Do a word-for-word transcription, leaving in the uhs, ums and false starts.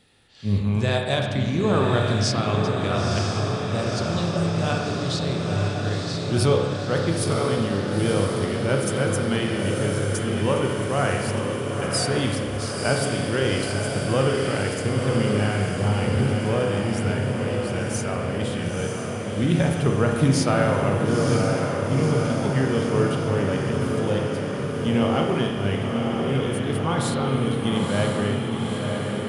Mm-hmm. That after you are reconciled to God, that it's only by God that you're saved by grace. So reconciling your will to God, that's, that's amazing, because it's the blood of Christ that saves us. That's the grace. It's the blood of Christ, Him coming down and dying. His blood is that grace, that's salvation. But we have to reconcile our will. You know, when people hear those words, Corey, like inflict, you know, I wouldn't, like, you know, if, if my son was getting bad grades,